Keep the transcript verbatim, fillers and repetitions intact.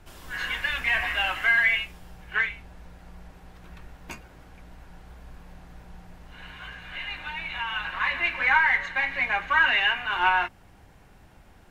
You do get uh, very green. Anyway, uh, I think we are expecting a front end. Uh